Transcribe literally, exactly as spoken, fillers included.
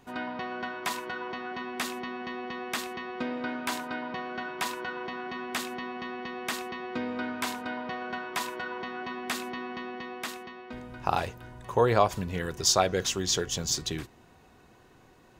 Hi, Corey Hoffman here at the Cybex Research Institute.